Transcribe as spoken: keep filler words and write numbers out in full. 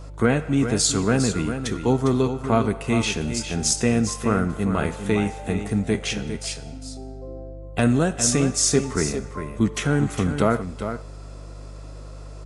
Grant me the serenity to overlook provocations and stand firm in my faith and convictions. And let Saint Cyprian, who turned from dark